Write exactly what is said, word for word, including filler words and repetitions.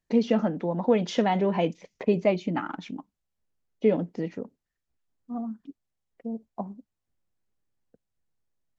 可以选很多吗？或者你吃完之后还可以再去拿是吗？这种自助？哦，对，哦，